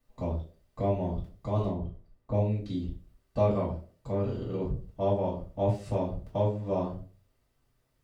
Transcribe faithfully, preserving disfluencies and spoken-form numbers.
ka, kama, kana, kangi, tara, karru, ava, ahva, avva